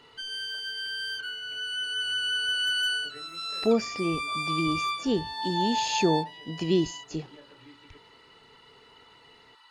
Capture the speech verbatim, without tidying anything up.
После двести и еще двести.